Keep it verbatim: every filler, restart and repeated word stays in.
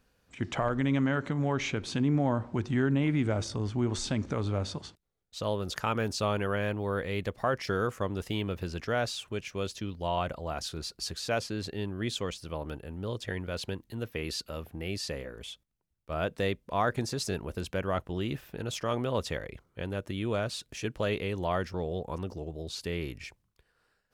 If you're targeting American warships anymore with your Navy vessels, we will sink those vessels. Sullivan's comments on Iran were a departure from the theme of his address, which was to laud Alaska's successes in resource development and military investment in the face of naysayers. But they are consistent with his bedrock belief in a strong military and that the U S should play a large role on the global stage.